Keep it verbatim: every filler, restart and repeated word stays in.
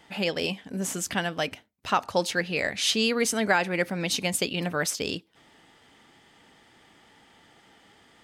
Haley, this is kind of like pop culture here. She recently graduated from Michigan State University.